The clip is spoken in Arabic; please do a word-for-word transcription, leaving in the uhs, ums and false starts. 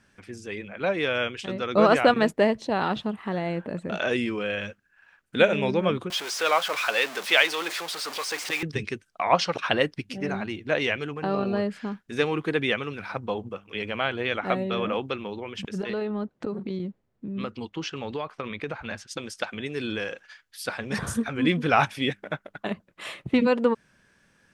مفيش زينا، لا يا مش أيوة. هو للدرجه دي يا اصلا ما عمو. استاهلش عشر حلقات اساسا. ايوه. لا الموضوع ما ايوه. بيكونش بالسهل عشر حلقات، ده في عايز اقول لك في مسلسلات مصريه كتير جدا كده عشر حلقات بالكتير ايوه. عليه، لا يعملوا اه منه. والله صح. زي ما بيقولوا كده بيعملوا من الحبه قبه، يا جماعه اللي هي لا حبه ولا ايوه. قبه، الموضوع مش مستاهل. يفضلوا يمطوا فيه. ما مم. تمطوش الموضوع اكتر من كده، احنا اساسا مستحملين ال مستحملين مستحملين بالعافيه. في برضه